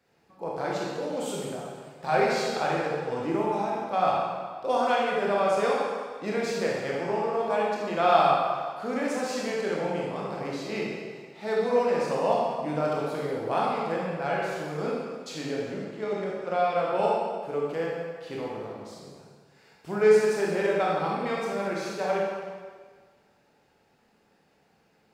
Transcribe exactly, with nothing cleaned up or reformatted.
꼭 다윗이 또 묻습니다. 다윗이 아래로 어디로 갈까? 또 하나님이 대답하세요. 이르시되 헤브론으로 갈지니라. 그래서 십일 절에 보면 다윗이 헤브론에서 유다 족속의 왕이 된 날 수는 칠 년 육 개월이었더라라고 그렇게 기록을 하고 있습니다. 블레셋에 내려간 망명 생활을 시작할